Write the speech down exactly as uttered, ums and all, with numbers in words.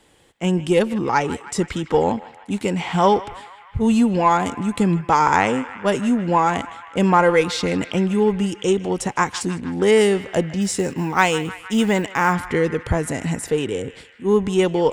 and give light to people. You can help who you want. You can buy what you want in moderation, and you will be able to actually live a decent life even after the present has faded. You will be able